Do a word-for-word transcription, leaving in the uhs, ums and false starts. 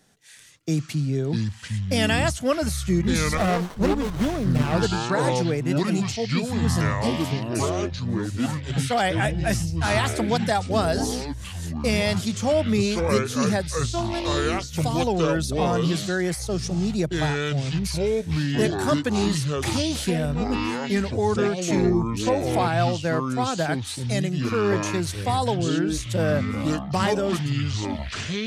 A P U. A P U. And I asked one of the students um, what he was doing now that he graduated, um, and he told me he was an influencer. So I, I, I, I asked him what that was, and he told me that he had so many followers on his various social media platforms that companies pay him in order to profile their products and encourage his followers to buy those